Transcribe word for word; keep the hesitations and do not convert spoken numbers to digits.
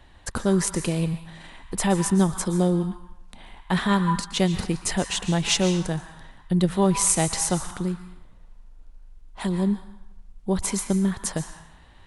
It closed again, but I was not alone. A hand gently touched my shoulder, and a voice said softly, "Helen, what is the matter?"